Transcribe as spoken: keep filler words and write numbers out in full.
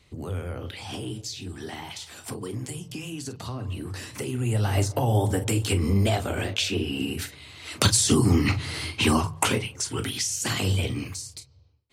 World hates you, Lash, for when they gaze upon you, they realize all that they can never achieve. But soon, your critics will be silenced.